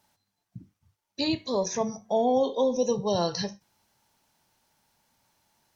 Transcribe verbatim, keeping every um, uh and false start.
People from all over the world have